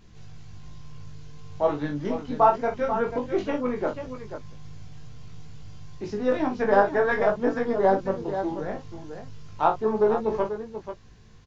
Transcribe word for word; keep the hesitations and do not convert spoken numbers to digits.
और जिंदगी की बात करते हो तो खुद की शेख नहीं करते, इसलिए नहीं हमसे रियायत कर रहे कि अपने से भी रियायत पर मकसूद है, आपके मुकल्लिद को फर्क